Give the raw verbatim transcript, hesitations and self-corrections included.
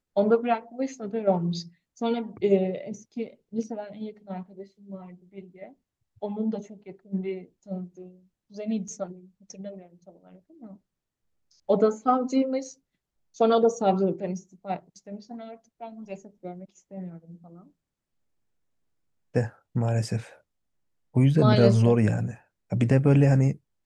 Onda bırakmış, noter olmuş. Sonra e, eski liseden en yakın arkadaşım vardı, Bilge. Onun da çok yakın bir tanıdığı, kuzeniydi sanırım. Hatırlamıyorum tam olarak ama. O da savcıymış. Sonra o da savcılıktan istifa etmiş. Demiş hani artık ben ceset görmek istemiyorum falan. De maalesef. O yüzden biraz zor Maalesef. yani. Ya bir de böyle hani